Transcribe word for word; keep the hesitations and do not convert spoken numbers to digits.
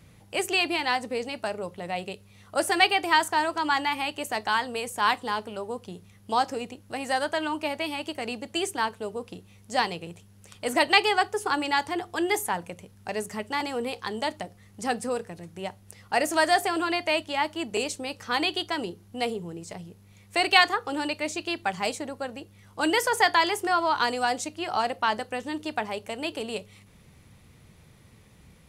इसलिए भी अनाज भेजने पर रोक लगाई गई। उस समय के इतिहासकारों का मानना है कि सकाल में साठ लाख लोगों की मौत हुई थी। वहीं ज्यादातर लोग कहते हैं कि करीब तीस लाख लोगों की जाने गई थी। इस घटना के वक्त स्वामीनाथन उन्नीस साल के थे और इस घटना ने उन्हें अंदर तक झकझोर कर रख दिया और इस वजह से उन्होंने तय किया कि देश में खाने की कमी नहीं होनी चाहिए। फिर क्या था, उन्होंने कृषि की पढ़ाई शुरू कर दी। उन्नीस सौ सैंतालीस में वो आनुवंशिकी और पादप प्रजनन की पढ़ाई करने के लिए